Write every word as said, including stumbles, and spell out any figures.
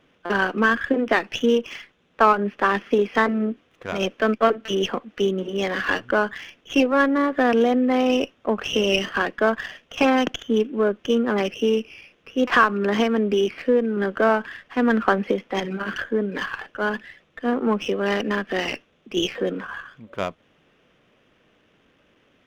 เอ่อมากขึ้นจากที่ตอน start season ในต้นต้นปีของปีนี้นะคะก็คิดว่าน่าจะเล่นได้โอเคค่ะก็แค่ keep working อะไรที่ที่ทำแล้วให้มันดีขึ้นแล้วก็ให้มัน consistent มากขึ้นนะคะก็ก็โมคิดว่าน่าจะดีขึ้นค่ะครับ